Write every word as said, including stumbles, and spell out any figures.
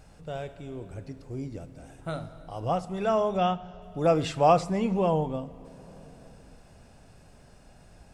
होता है कि वो घटित हो ही जाता है। हाँ। आभास मिला होगा, पूरा विश्वास नहीं हुआ होगा।